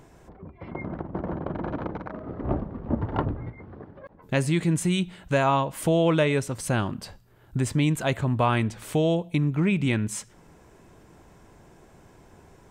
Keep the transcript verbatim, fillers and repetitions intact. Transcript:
As you can see, there are four layers of sound. This means I combined four ingredients